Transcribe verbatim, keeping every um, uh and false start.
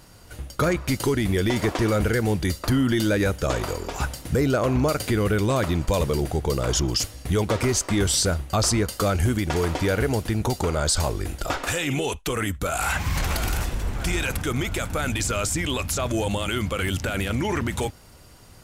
Kaikki kodin ja liiketilan remontit tyylillä ja taidolla. Meillä on markkinoiden laajin palvelukokonaisuus, jonka keskiössä asiakkaan hyvinvointi ja remontin kokonaishallinta. Hei moottoripää! Tiedätkö mikä bändi saa sillat savuamaan ympäriltään ja nurmikko